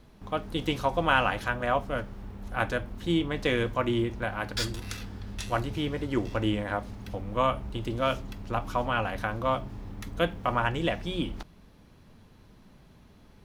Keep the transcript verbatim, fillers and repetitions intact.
ก็จริงๆเขาก็มาหลายครั้งแล้วอาจจะพี่ไม่เจอพอดีแต่อาจจะเป็นวันที่พี่ไม่ได้อยู่พอดีนะครับผมก็จริงๆก็รับเขามาหลายครั้งก็ก็ประมาณนี้แหละพี่